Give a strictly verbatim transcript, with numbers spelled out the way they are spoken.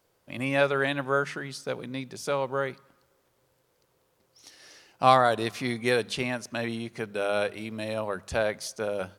Any other anniversaries that we need to celebrate? All right, if you get a chance, maybe you could uh, email or text uh,